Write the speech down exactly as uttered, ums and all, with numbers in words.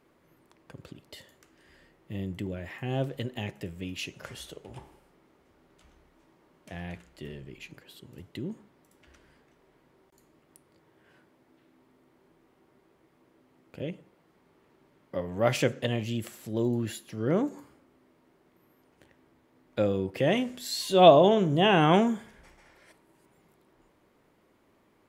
Complete. And do I have an activation crystal? Activation crystal. I do. Okay. A rush of energy flows through. Okay. So now